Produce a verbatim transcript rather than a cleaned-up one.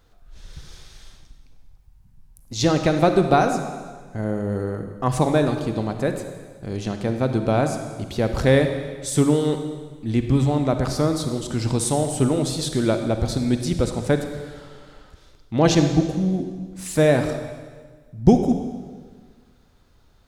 J'ai un canevas de base, euh, informel hein, qui est dans ma tête. Euh, j'ai un canevas de base, et puis après, selon les besoins de la personne, selon ce que je ressens, selon aussi ce que la, la personne me dit, parce qu'en fait, moi j'aime beaucoup faire beaucoup